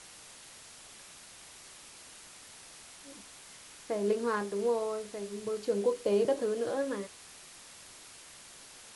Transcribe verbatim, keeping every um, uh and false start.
Phải linh hoạt, đúng rồi, phải môi trường quốc tế các thứ nữa mà.